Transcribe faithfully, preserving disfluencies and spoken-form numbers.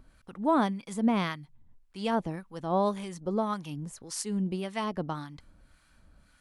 But one is a man. The other, with all his belongings, will soon be a vagabond.